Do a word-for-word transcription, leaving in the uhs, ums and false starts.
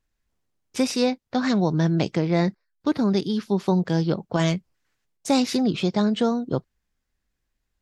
这些都和我们每个人不同的依附风格有关。在心理学当中有